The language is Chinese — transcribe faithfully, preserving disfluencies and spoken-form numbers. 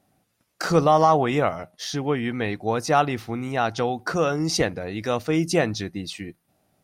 克拉拉维尔是位于美国加利福尼亚州克恩县的一个非建制地区。